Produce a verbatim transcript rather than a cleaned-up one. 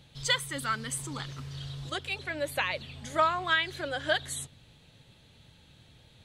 just as on this stiletto. Looking from the side, draw a line from the hooks